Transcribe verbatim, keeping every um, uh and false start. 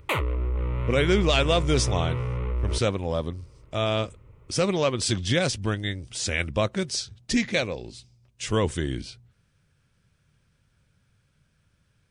But I do. I love this line from seven eleven. Uh, seven eleven suggests bringing sand buckets, tea kettles, trophies.